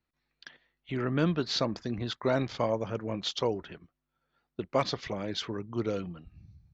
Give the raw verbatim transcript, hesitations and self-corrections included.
He remembered something his grandfather had once told him: that butterflies were a good omen.